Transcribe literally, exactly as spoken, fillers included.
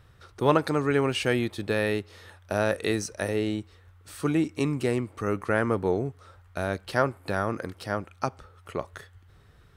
The one I kind of really want to show you today uh, is a fully in-game programmable uh, countdown and count up clock.